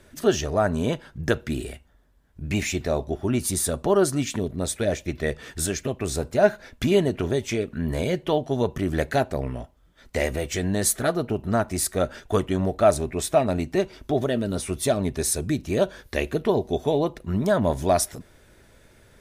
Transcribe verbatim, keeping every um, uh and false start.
това желание да пие. Бившите алкохолици са по-различни от настоящите, защото за тях пиенето вече не е толкова привлекателно. Те вече не страдат от натиска, който им оказват останалите по време на социалните събития, тъй като алкохолът няма власт